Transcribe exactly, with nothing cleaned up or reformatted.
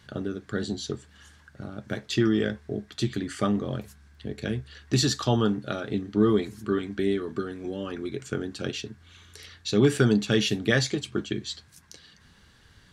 under the presence of uh, bacteria or particularly fungi. Okay, this is common uh, in brewing, brewing beer or brewing wine. We get fermentation. So with fermentation, gas gets produced.